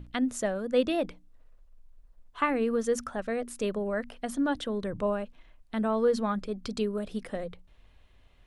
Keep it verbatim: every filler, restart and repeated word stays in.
And so they did. Harry was as clever at stable work as a much older boy, and always wanted to do what he could.